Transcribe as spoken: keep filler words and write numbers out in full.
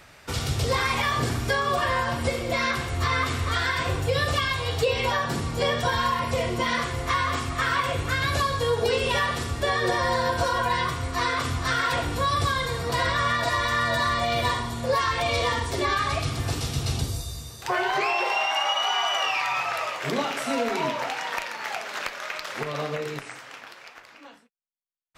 Light up the world tonight. You gotta give up the bar tonight. I know that we got the love, alright. Come on and light, light it up, light it up tonight. Luxy! Well, ladies.